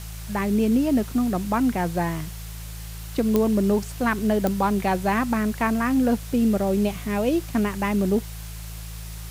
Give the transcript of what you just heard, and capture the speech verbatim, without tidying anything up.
ដែលនានានៅក្នុងតំបន់ហ្គាហ្សាចំនួនមនុស្សស្លាប់នៅតំបន់ហ្គាហ្សាបានកើនឡើងលើសពីមួយរយនាក់ហើយខណៈដែលមនុស្ស